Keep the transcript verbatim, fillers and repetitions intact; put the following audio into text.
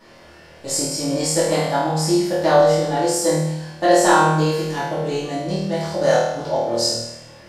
De Justitie-minister kent de motie, vertelde journalisten dat de samenleving haar problemen niet met geweld moet oplossen.